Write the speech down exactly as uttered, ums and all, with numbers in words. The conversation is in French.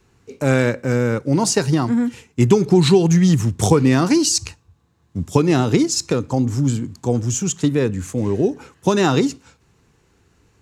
euh, euh, on n'en sait rien. Mmh. Et donc aujourd'hui, vous prenez un risque. Vous prenez un risque quand vous, quand vous souscrivez à du fonds euro, prenez un risque.